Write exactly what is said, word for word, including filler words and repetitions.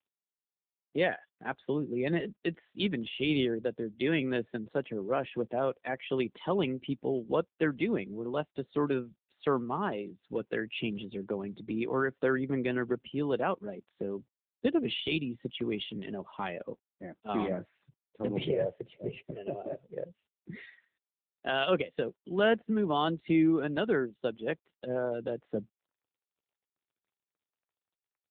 Yeah, absolutely. And it, it's even shadier that they're doing this in such a rush without actually telling people what they're doing. We're left to sort of surmise what their changes are going to be, or if they're even going to repeal it outright. So, bit of a shady situation in Ohio. Yeah, um, B S. Total B S situation in Ohio, yes. Uh, okay, so let's move on to another subject uh, that's a